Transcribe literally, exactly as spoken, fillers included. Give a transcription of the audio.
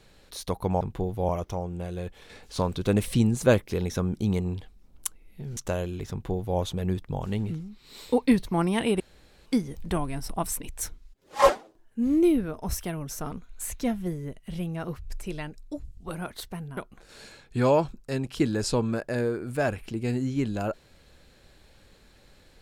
Stockholm på Varaton eller sånt, utan det finns verkligen liksom ingen där liksom på vad som är en utmaning. Mm. Och utmaningar är det i dagens avsnitt. Nu, Oskar Olsson, ska vi ringa upp till en oerhört spännande. Ja, en kille som eh, verkligen gillar